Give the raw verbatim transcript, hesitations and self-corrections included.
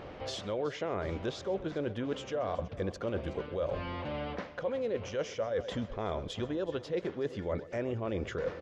Snow or shine, this scope is going to do its job, and it's going to do it well. Coming in at just shy of two pounds, you'll be able to take it with you on any hunting trip.